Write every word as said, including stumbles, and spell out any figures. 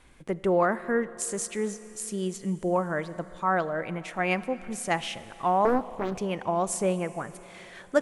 At the door, her sisters seized and bore her to the parlor in a triumphal procession, all pointing and all saying at once,